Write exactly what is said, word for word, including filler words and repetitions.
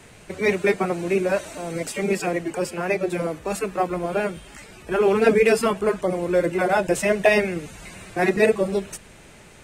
எதுவுமே ரிப்ளை பண்ண முடியல. Extremely sorry. பிகாஸ் நானே கொஞ்சம் பர்சனல் ப்ராப்ளமால என்னால் ஒழுங்காக வீடியோஸும் அப்லோட் பண்ண முடியல ரெகுலராக. அட் த சேம் டைம் நிறைய பேருக்கு வந்து